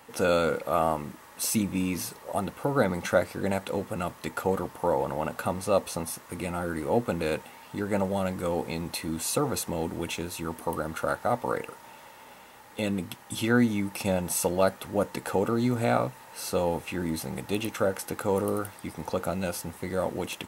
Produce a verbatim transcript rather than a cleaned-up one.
the um, C Vs on the programming track, you're going to have to open up Decoder Pro, and when it comes up, since again I already opened it, you're going to want to go into service mode, which is your program track operator. And here you can select what decoder you have. So if you're using a Digitrax decoder, you can click on this and figure out which